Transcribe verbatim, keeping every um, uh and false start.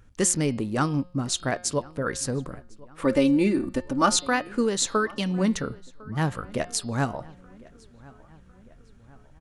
This made the young muskrats look very sober, for they knew that the muskrat who is hurt in winter never gets well.